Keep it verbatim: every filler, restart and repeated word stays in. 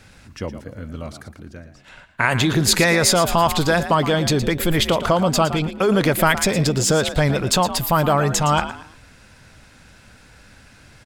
job of it over the last couple of days. And you can scare yourself half to death by going to big finish dot com and typing Omega Factor into the search pane at the top to find our entire